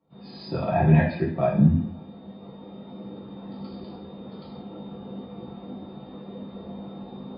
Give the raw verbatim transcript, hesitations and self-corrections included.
So I have an extrude button.